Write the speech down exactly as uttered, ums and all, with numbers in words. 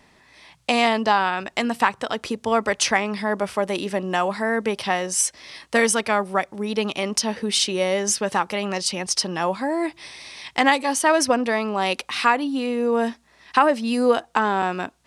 And um, and the fact that, like, people are betraying her before they even know her because there's, like, a re- reading into who she is without getting the chance to know her. And I guess I was wondering, like, how do you, how have you um,